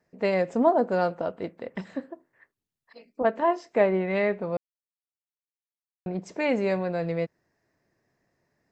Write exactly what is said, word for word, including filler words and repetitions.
で、つまんなくなったって言って。まあ確かにね、と思って。いちページ読むのにめっ